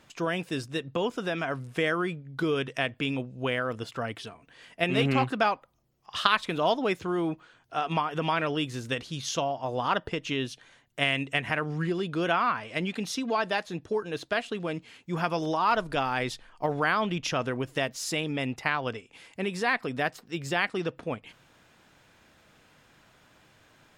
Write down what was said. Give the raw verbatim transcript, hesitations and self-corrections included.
strength is that both of them are very good at being aware of the strike zone. And they mm-hmm. talked about Hoskins all the way through uh, my, the minor leagues is that he saw a lot of pitches and and had a really good eye. And you can see why that's important, especially when you have a lot of guys around each other with that same mentality. And exactly, that's exactly the point.